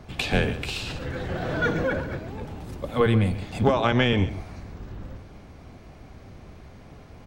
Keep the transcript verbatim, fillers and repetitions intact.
Cake. What do you mean? Well, I mean...